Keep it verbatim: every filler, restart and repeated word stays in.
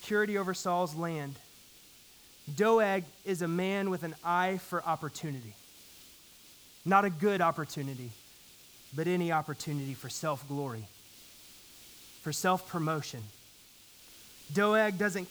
security over Saul's land. Doeg is a man with an eye for opportunity. Not a good opportunity, but any opportunity for self-glory, for self-promotion. Doeg doesn't